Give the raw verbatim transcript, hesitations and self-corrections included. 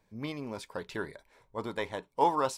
meaningless criteria, whether they had overestimated